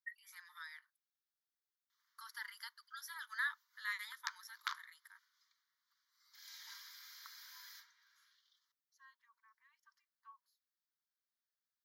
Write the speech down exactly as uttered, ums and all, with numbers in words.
Analicemos, a ver. Costa Rica, ¿tú conoces alguna playa famosa de Costa Rica? O sea, yo creo que he visto TikToks.